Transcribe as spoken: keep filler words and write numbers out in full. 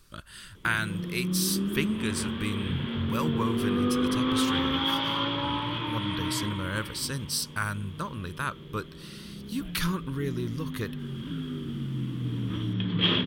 and its fingers have been well woven into the tapestry of modern day cinema ever since. And not only that, but you can't really look at